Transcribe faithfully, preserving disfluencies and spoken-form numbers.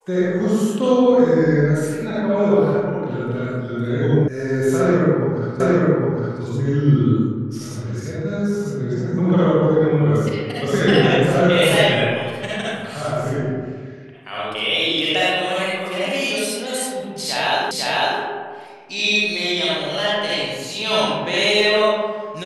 Te justo eh, recién acabo de bajar porque le, tra- le traigo eh, Cyberpunk, Cyberpunk dos mil sesenta y siete, sesenta y siete, nunca me acuerdo qué número es. Pero sí, el Es Cyberpunk. Cyberpunk. Ajá, sí. Ah, ok, ¿y qué tal? ¿Cómo es? Fíjate que yo sí lo he escuchado y me llamó la atención, pero